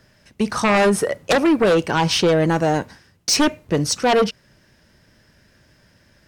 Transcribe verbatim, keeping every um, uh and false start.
because every week I share another tip and strategy